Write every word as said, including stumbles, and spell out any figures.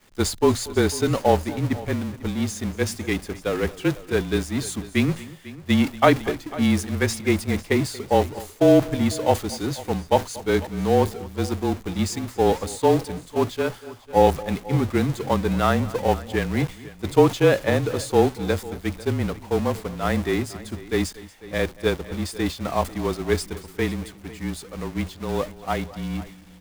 The spokesperson of the Independent Police Investigative Directorate, uh, Lizzie Suping, the I P I D is investigating a case of four police officers from Boksburg North Visible Policing for assault and torture of an immigrant on the ninth of January. The torture and assault left the victim in a coma for nine days. It took place at uh, the police station after he was arrested for failing to produce an original I D